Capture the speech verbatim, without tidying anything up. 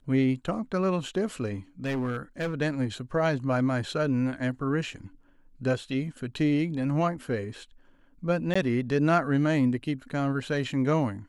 We talked a little stiffly. They were evidently surprised by my sudden apparition, dusty, fatigued, and white-faced, but Nettie did not remain to keep the conversation going.